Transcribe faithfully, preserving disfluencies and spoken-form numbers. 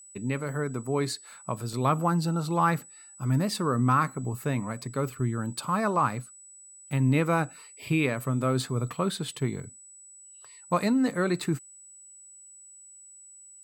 He'd never heard the voice of his loved ones in his life. I mean, that's a remarkable thing, right? To go through your entire life and never hear from those who are the closest to you. Well, in the early two thousands,